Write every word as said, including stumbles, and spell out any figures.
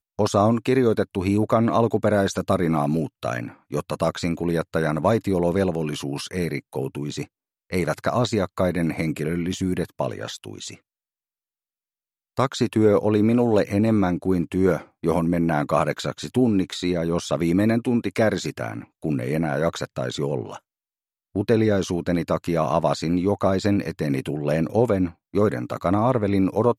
Osa on kirjoitettu hiukan alkuperäistä tarinaa muuttaen, jotta taksinkuljettajan vaitiolovelvollisuus ei rikkoutuisi, eivätkä asiakkaiden henkilöllisyydet paljastuisi. Taksityö oli minulle enemmän kuin työ, johon mennään kahdeksaksi tunniksi ja jossa viimeinen tunti kärsitään, kun ei enää jaksettaisi olla. Uteliaisuuteni takia avasin jokaisen eteni tulleen oven, joiden takana arvelin odottaa